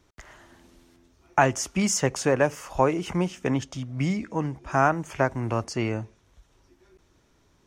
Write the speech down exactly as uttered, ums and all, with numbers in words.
Als Bisexueller freue ich mich, wenn ich die Bi- und Pan-Flaggen dort sehe.